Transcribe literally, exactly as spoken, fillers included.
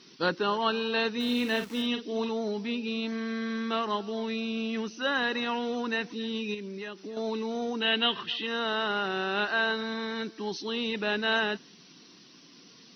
فترى الذين في قلوبهم مرض يسارعون فيهم يقولون نخشى أن تصيبنا